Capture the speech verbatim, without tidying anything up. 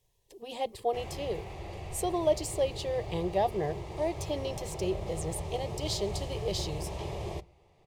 we had twenty-two. So the legislature and governor are attending to state business in addition to the issues